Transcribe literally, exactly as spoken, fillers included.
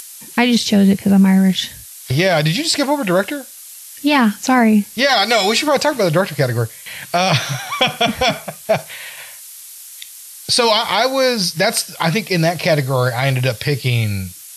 I just chose it because I'm Irish. Yeah. Did you skip over director? Yeah. Sorry. Yeah. No, we should probably talk about the director category. Uh, so I, I was, that's, I think in that category, I ended up picking